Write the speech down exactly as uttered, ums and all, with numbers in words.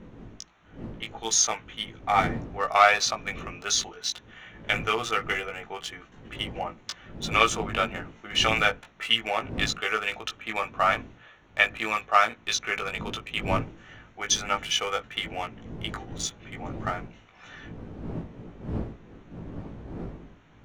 equals some p of I, where I is something from this list, and those are greater than or equal to p one. So notice what we've done here. We've shown that p one is greater than or equal to p one prime, and p one prime is greater than or equal to p one, which is enough to show that p one equals p one prime.